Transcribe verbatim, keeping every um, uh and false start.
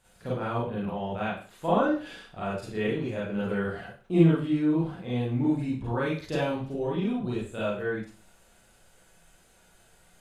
come out and all that fun. Uh, today we have another interview and movie breakdown for you with uh, very